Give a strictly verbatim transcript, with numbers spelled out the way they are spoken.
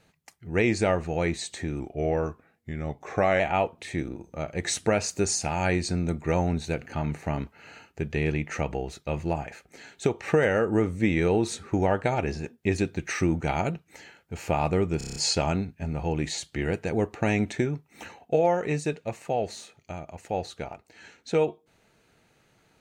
raise our voice to, or, you know, cry out to, uh, express the sighs and the groans that come from the daily troubles of life. So prayer reveals who our God is. Is it the true God, the Father, the Son, and the Holy Spirit that we're praying to? Or is it a false, uh, a false God? So